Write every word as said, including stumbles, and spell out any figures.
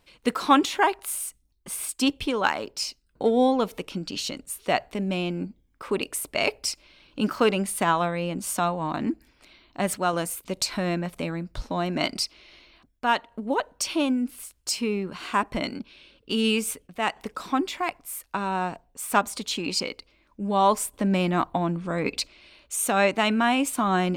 The contracts stipulate all of the conditions that the men could expect, including salary and so on, as well as the term of their employment. But what tends to happen is that the contracts are substituted whilst the men are en route. So they may sign